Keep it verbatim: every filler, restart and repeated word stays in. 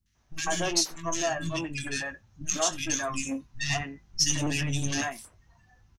Other hits from the album included "Lost Without You" and "Celebrating Life".